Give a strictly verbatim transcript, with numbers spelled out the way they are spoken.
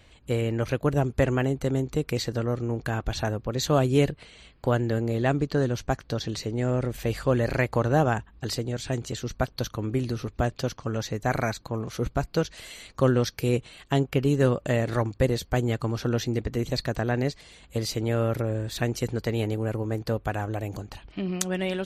eh, nos recuerdan permanentemente que ese dolor nunca ha pasado. Por eso ayer, cuando en el ámbito de los pactos el señor Feijóo le recordaba al señor Sánchez sus pactos con Bildu, sus pactos con los etarras, con los, sus pactos con los que han querido eh, romper España, como son los independentistas catalanes, el señor Sánchez no tenía ningún argumento para hablar en contra. Bueno, y los